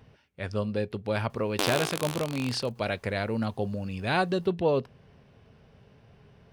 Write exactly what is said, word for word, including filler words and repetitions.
es donde tú puedes aprovechar ese compromiso para crear una comunidad de tu podcast